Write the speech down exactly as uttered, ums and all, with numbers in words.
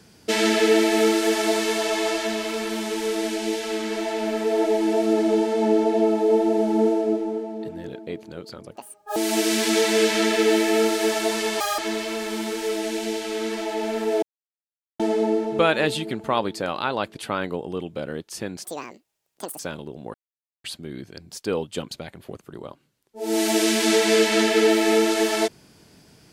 And then an eighth note sounds like. But as you can probably tell, I like the triangle a little better. It tends to, um, tends to sound a little more smooth and still jumps back and forth pretty well.